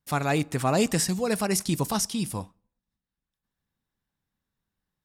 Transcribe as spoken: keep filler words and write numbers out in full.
fare la hit, fa la hit, e se vuole fare schifo, fa schifo.